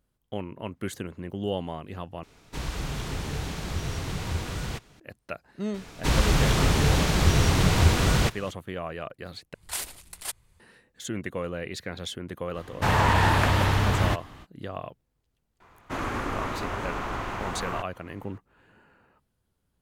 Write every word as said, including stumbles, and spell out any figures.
on, on pystynyt niin kuin luomaan ihan vaan, että, mm. että filosofiaa ja, ja sitten syntikoilee iskänsä syntikoilla tuolla osaa ja, ja sitten on siellä aika niin kuin